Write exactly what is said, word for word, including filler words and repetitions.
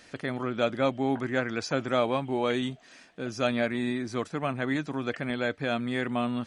کەم ڕۆی دادگا بۆ بریاری لەسەر دراوە بۆ ئەوەی زانیاری زۆرترمان هەبێت ڕوودەکەنێ لای پەیامنیێرمان